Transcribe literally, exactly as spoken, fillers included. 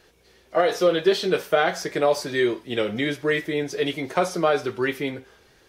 All right, so in addition to facts, it can also do, you know, news briefings, and you can customize the briefing